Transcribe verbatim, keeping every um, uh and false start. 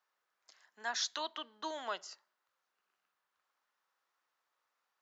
на что тут думать